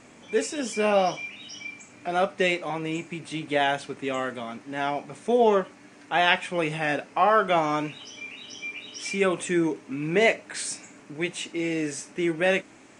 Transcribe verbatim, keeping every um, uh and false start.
This is uh, an update on the E P G gas with the argon. Now, before I actually had argon C O two mix, which is theoretic